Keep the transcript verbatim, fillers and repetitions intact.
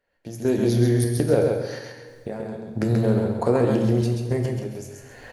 Bizde yüzde yüz ki de yani bilmiyorum o kadar ilgimi çekmiyor ki Kefes.